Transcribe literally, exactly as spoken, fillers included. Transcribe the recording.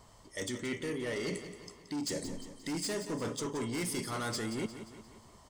Educator या एक teacher. Teacher को बच्चों को ये सिखाना चाहिए